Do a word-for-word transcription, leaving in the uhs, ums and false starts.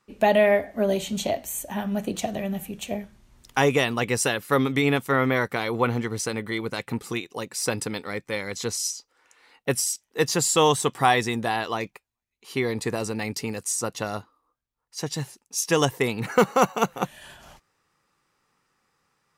better relationships um, with each other in the future. I, again, like I said, from being from America, I one hundred percent agree with that complete like sentiment right there. It's just, it's it's just so surprising that like here in two thousand nineteen, it's such a such a still a thing.